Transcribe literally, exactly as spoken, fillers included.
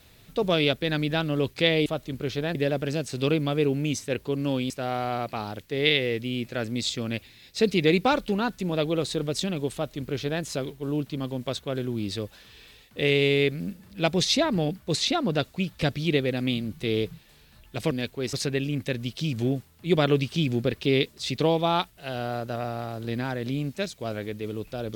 Poi appena mi danno l'ok, infatti in precedenza della presenza dovremmo avere un mister con noi in questa parte di trasmissione. Sentite, riparto un attimo da quell'osservazione che ho fatto in precedenza con l'ultima con Pasquale Luiso. Eh, la possiamo, possiamo da qui capire veramente la forma è questa dell'Inter di Chivu? Io parlo di Chivu perché si trova uh, ad allenare l'Inter, squadra che deve lottare per